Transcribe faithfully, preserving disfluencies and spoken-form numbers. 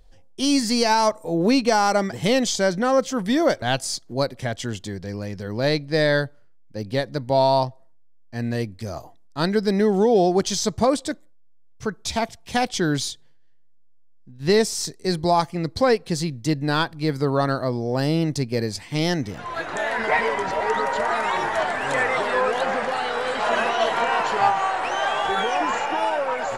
Easy out. We got him. Hinch says, no, let's review it. That's what catchers do. They lay their leg there, they get the ball, and they go. Under the new rule, which is supposed to protect catchers, this is blocking the plate because he did not give the runner a lane to get his hand in.